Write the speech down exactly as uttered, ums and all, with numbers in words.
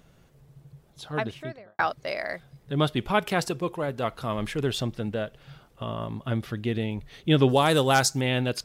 It's hard I'm to sure think. They're out there. There must be podcast at book riot dot com. I'm sure there's something that um, I'm forgetting. You know, the Why the Last Man, that's